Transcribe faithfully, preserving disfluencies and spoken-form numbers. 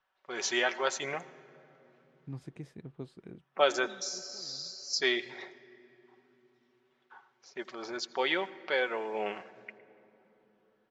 Pues sí, algo así, ¿no? No sé qué sea, pues... Es... Pues es... sí. Sí, pues es pollo, pero...